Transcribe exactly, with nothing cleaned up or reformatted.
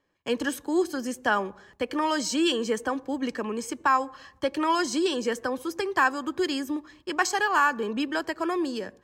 Entre os cursos estão Tecnologia em Gestão Pública Municipal, Tecnologia em Gestão Sustentável do Turismo e Bacharelado em Biblioteconomia.